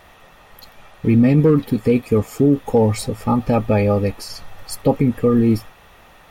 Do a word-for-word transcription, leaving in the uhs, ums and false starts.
Remember to take your full course of antibiotics, stopping early